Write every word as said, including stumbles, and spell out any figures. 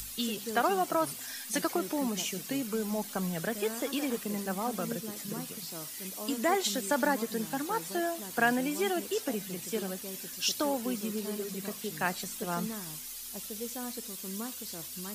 И второй вопрос. За какой помощью ты бы мог ко мне обратиться или рекомендовал бы обратиться к другим? И дальше собрать эту информацию, проанализировать и порефлексировать, что выделили люди, какие качества.